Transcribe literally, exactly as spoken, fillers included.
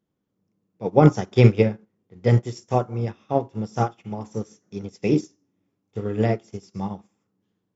But once I came here, the dentist taught me how to massage muscles in his face to relax his mouth.